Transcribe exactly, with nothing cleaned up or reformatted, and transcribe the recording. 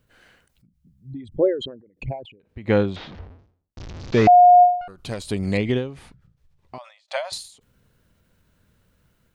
these players aren't going to catch it because they are testing negative on these tests.